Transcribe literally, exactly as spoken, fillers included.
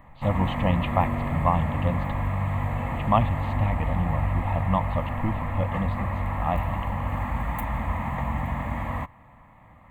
Several strange facts combined against her, which might have staggered anyone who had not such proof of her innocence as I had.